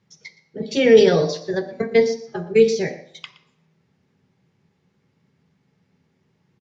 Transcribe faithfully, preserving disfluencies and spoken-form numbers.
materials for the purpose of research.